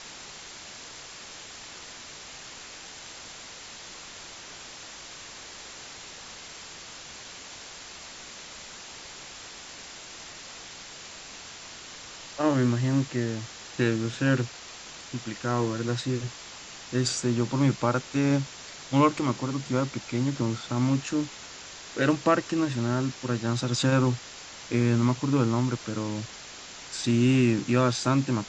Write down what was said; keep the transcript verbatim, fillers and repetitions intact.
Ah, me imagino que, que debió ser complicado, ¿verdad? Sí. Este, yo por mi parte, un lugar que me acuerdo que iba de pequeño, que me gustaba mucho, era un parque nacional por allá en Sarcero, eh, no me acuerdo del nombre, pero sí, iba bastante, me